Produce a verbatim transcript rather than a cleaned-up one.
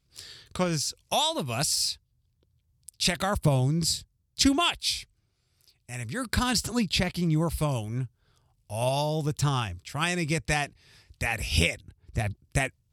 Because all of us check our phones too much. And if you're constantly checking your phone all the time, trying to get that that hit, that that